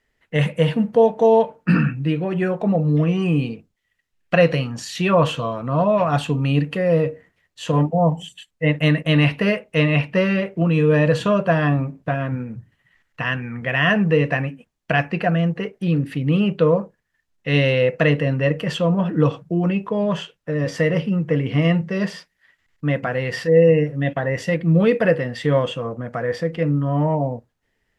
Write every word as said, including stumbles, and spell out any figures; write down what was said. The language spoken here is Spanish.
Es, es un poco, digo yo, como muy pretencioso, ¿no? Asumir que somos en, en- en este, en este universo tan, tan, tan grande, tan i- prácticamente infinito, eh, pretender que somos los únicos eh, seres inteligentes me parece, me parece muy pretencioso, me parece que no.